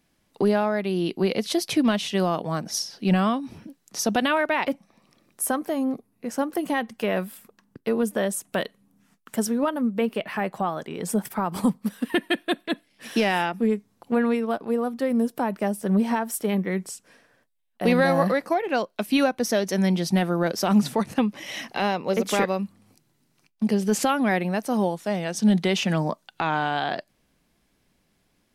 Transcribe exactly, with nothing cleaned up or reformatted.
we already, we it's just too much to do all at once, you know? So, but now we're back. It, something, something had to give. It was this, but because we want to make it high quality is the problem. Yeah. We, when we, lo- we love doing this podcast and we have standards. And, we re- uh, recorded a, a few episodes and then just never wrote songs for them, um, was the problem. Because the songwriting, that's a whole thing. That's an additional, uh,